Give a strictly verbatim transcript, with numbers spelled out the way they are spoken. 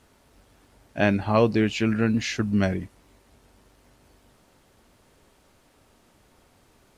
And how their children should marry.